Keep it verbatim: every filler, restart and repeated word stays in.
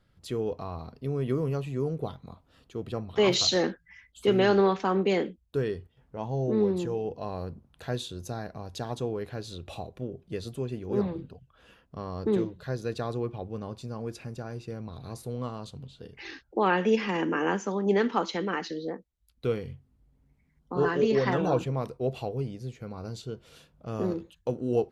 就啊、因为游泳要去游泳馆嘛，就比较麻对，烦，是，就所以没有那么方便。对，然后我嗯就呃开始在啊、家周围开始跑步，也是做一些有氧运嗯动，啊、就嗯，开始在家周围跑步，然后经常会参加一些马拉松啊什么之类的。哇，厉害，马拉松，你能跑全马是不是？对，我哇，厉我我害了。能跑全马的，我跑过一次全马，但是呃嗯呃我